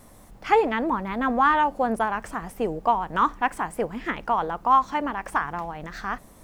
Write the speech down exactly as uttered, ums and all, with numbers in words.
ถ้าอย่างนั้นหมอแนะนำว่าเราควรจะรักษาสิวก่อนเนาะรักษาสิวให้หายก่อนแล้วก็ค่อยมารักษารอยนะคะ